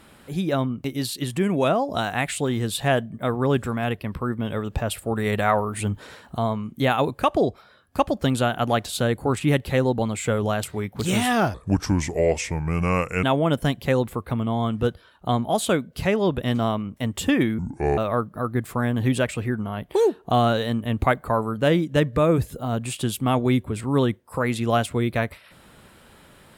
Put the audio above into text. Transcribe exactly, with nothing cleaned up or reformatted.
He um is is doing well. Uh, actually, has had a really dramatic improvement over the past forty-eight hours, and um yeah, a couple couple things I, I'd like to say. Of course, you had Caleb on the show last week, which yeah, was, which was awesome, and uh, and, and I want to thank Caleb for coming on, but um also Caleb and um and two uh, our our good friend who's actually here tonight, uh and and Pipe Carver. They they both uh, just as my week was really crazy last week. I.